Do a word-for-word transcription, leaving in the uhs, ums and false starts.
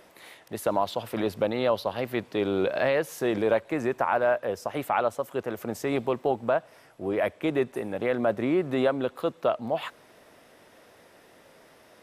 لسه مع الصحف الإسبانية وصحيفة الآس اللي ركزت على الصحيفة على صفقة الفرنسي بول بوجبا، وأكدت أن ريال مدريد يملك خطة محكمة